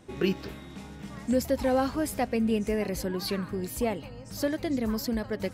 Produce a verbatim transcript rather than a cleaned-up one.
Brito. Nuestro trabajo está pendiente de resolución judicial. Solo tendremos una protección